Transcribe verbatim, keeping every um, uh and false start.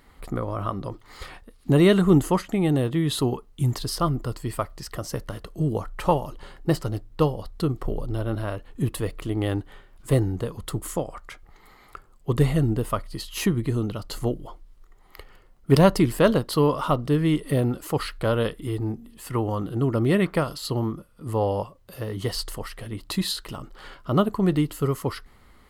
med vad har hand om. När det gäller hundforskningen är det ju så intressant att vi faktiskt kan sätta ett årtal, nästan ett datum på när den här utvecklingen vände och tog fart. Och det hände faktiskt tjugohundratvå. Vid det här tillfället så hade vi en forskare in från Nordamerika som var eh, gästforskare i Tyskland. Han hade kommit dit för att forska